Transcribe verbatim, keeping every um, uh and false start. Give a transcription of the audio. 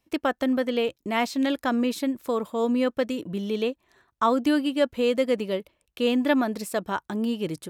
രണ്ടായിരത്തിപത്തൊൻപതിലെ national commission for homeopathy ബില്ലിലെ ഔദ്യോഗിക ഭേദഗതികൾ കേന്ദ്ര മന്ത്രിസഭ അംഗീകരിച്ചു.